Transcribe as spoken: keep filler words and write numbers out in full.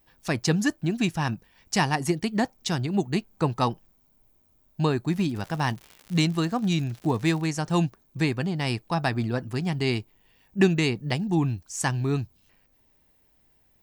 phải chấm dứt những vi phạm, trả lại diện tích đất cho những mục đích công cộng. Mời quý vị và các bạn đến với góc nhìn của vê o vê Giao thông về vấn đề này qua bài bình luận với nhan đề "Đừng để đánh bùn sang mương".